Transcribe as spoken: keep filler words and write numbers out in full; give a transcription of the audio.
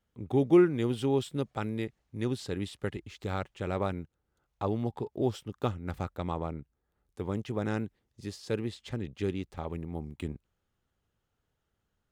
Google news اوس نہٕ پننہِ نیوٕز سٔروِسہِ پٮ۪ٹھ اِشتِہار چلاوان اَوٕ مۄکھٕ اوس نہٕ کانٛہہ نفع کماوان تہٕ وۄنۍ چھِ ونان زِ سٔروِس چھنہٕ جٲری تھاوٕنۍ مُمکِن۔